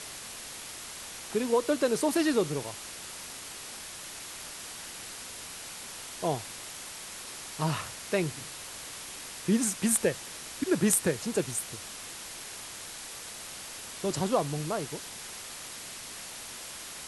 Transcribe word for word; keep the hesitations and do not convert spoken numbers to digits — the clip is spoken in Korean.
그리고 어떨 때는 소세지도 들어가. 어. 아, 땡. 비슷, 비슷해. 근데 비슷해. 진짜 비슷해. 너 자주 안 먹나, 이거?